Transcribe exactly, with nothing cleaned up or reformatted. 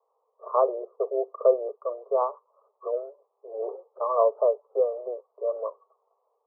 查理似乎可以更加容与长老派建立联盟。